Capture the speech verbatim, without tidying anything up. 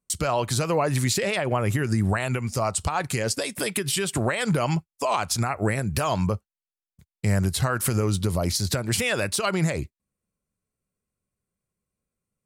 spell, because otherwise, if you say, hey, I want to hear the Random Thoughts podcast, they think it's just random thoughts, not random. And it's hard for those devices to understand that. So, I mean, hey,